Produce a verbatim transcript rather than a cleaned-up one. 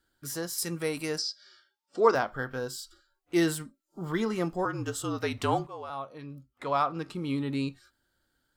exists in Vegas for that purpose is really important, just so that they don't go out and go out in the community